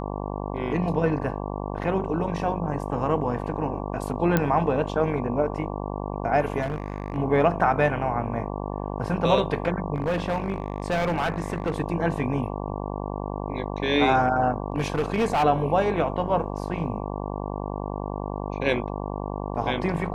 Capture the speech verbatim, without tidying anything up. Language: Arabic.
ايه امم الموبايل ده؟ تخيلوا تقول لهم شاومي هيستغربوا، هيفتكروا اصل كل اللي معاهم موبايلات شاومي دلوقتي، انت عارف يعني موبايلات تعبانه نوعا ما. بس انت برضه اه. بتتكلم في موبايل شاومي سعره معدي ال ستة وستين الف جنيه. اوكي. آه مش رخيص على موبايل يعتبر صيني. فهمت. فهمت. فحاطين فيه